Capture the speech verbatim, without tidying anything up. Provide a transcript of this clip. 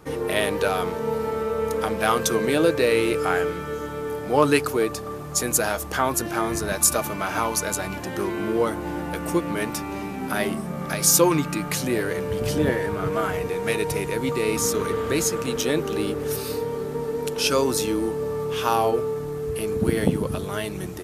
and um, I'm down to a meal a day. I'm more liquid since I have pounds and pounds of that stuff in my house. As I need to build more equipment, I I so need to clear and be clear in my mind and meditate every day. So it basically gently shows you how and where your alignment